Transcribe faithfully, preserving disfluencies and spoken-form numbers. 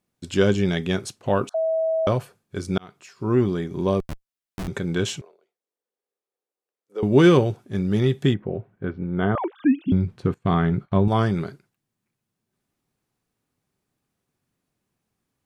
judging against parts of yourself is not truly loving unconditionally. The will in many people is now seeking to find alignment.